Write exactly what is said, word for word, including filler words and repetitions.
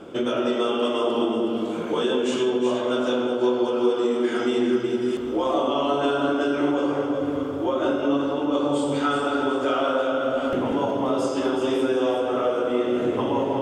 بعد ما قنطوا وينشر رحمة المضر والولي الحميد، وأمرنا أن ندعوه وأن نطلبه سبحانه وتعالى. اللهم أسقنا الغيث يا رب العالمين.